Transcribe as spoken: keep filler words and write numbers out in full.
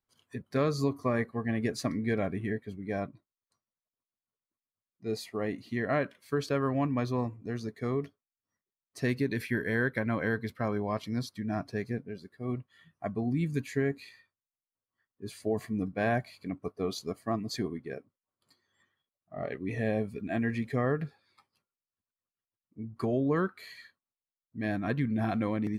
it does look like we're going to get something good out of here because we got this right here. All right, first ever one. Might as well. There's the code. Take it if you're Eric. I know Eric is probably watching this. Do not take it. There's the code. I believe the trick is four from the back. Going to put those to the front. Let's see what we get. All right, we have an energy card. Golurk. Man, I do not know any of these.